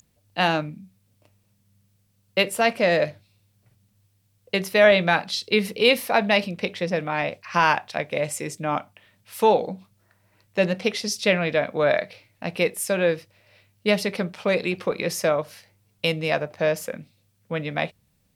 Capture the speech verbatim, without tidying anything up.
um, it's like a, it's very much, if, if I'm making pictures and my heart, I guess, is not full, then the pictures generally don't work. Like it's sort of, you have to completely put yourself in the other person when you make